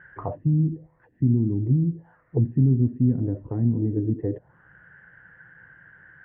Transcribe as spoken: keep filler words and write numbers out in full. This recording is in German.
Geografie, Philologie und Philosophie an der Freien Universität